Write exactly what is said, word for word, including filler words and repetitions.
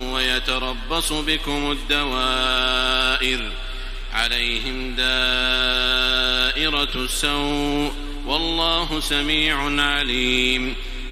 ويتربص بكم الدوائر عليهم دائرة السوء والله سميع عليم.